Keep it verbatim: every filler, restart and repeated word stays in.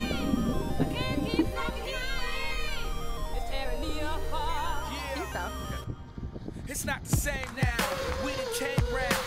I can't keep from hearing. It's tearing me apart. Yeah. I think so. It's not the same now. We done came round.